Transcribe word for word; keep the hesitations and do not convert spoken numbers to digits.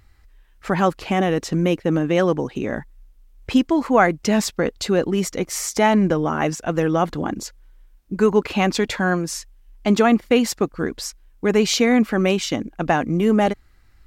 for Health Canada to make them available here. People who are desperate to at least extend the lives of their loved ones. Google cancer terms and join Facebook groups where they share information about new medicine.